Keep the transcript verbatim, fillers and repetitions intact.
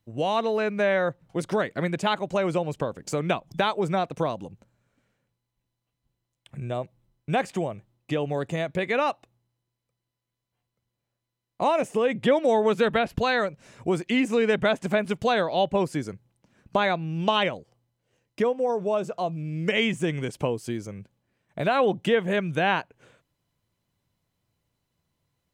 Waddle in there was great. I mean, the tackle play was almost perfect. So, no, that was not the problem. No. Next one. Gilmore can't pick it up. Honestly, Gilmore was their best player, was easily their best defensive player all postseason. By a mile. Gilmore was amazing this postseason. And I will give him that.